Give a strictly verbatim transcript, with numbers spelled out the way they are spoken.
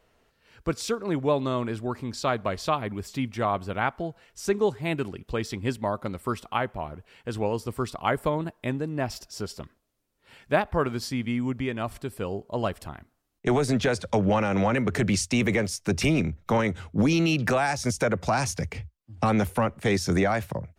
but certainly well known as working side by side with Steve Jobs at Apple, single-handedly placing his mark on the first iPod, as well as the first iPhone and the Nest system. That part of the C V would be enough to fill a lifetime. It wasn't just a one-on-one, it could be Steve against the team going, we need glass instead of plastic on the front face of the iPhone.